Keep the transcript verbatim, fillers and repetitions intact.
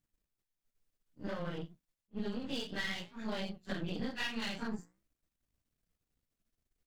Rồi nướng thịt này, xong rồi chuẩn bị nước canh này, xong